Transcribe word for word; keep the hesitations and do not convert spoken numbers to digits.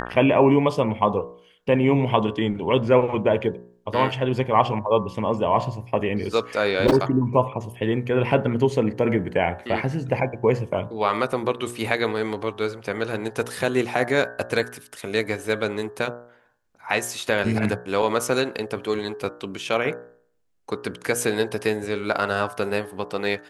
خلي اول يوم مثلا محاضره، تاني يوم محاضرتين، وقعد زود بقى كده. طبعا مفيش امم. حد بيذاكر عشر محاضرات، بس انا قصدي او عشر صفحات يعني بس. بالظبط، ايوه ايوه زود كل صح. يوم صفحه صفحتين كده لحد ما توصل للتارجت بتاعك، امم. فحاسس دي حاجه كويسه فعلا. وعامة برضو في حاجة مهمة برضو لازم تعملها، ان انت تخلي الحاجة اتراكتيف، تخليها جذابة، ان انت عايز تشتغل. الهدف امم. اللي هو مثلا انت بتقول ان انت الطب الشرعي كنت بتكسل ان انت تنزل، لا انا هفضل نايم في بطانية.